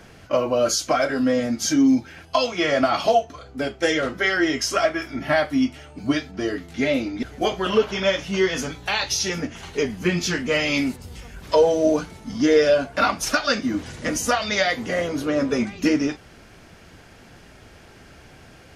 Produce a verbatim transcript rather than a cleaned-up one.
of uh, Spider-Man two. Oh yeah, and I hope that they are very excited and happy with their game. What we're looking at here is an action adventure game. Oh yeah, and I'm telling you, Insomniac Games, man, they did it.